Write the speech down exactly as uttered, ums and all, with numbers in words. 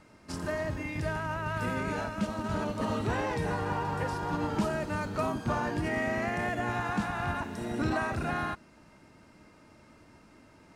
Te dirá que ella pronto volverá, es tu buena compañera, la ra